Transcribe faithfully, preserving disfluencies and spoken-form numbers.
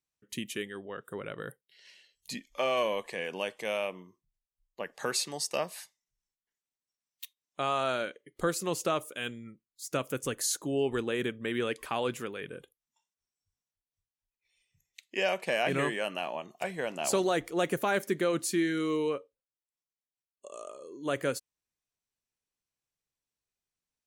teaching or work or whatever. Do, oh, okay. Like, um, like personal stuff? Uh, personal stuff and stuff that's like school related, maybe like college related. Yeah, okay. I you hear know? you on that one. I hear on that so one. So like, like if I have to go to uh, like a